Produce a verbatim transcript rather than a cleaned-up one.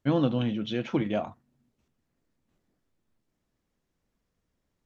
不用的东西就直接处理掉。